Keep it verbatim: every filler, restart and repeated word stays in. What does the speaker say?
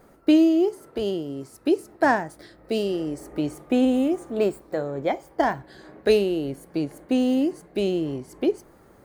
Pis, pis, pispas, pis, pis, pis, listo, ya está. Pis, pis, pis, pis, pis.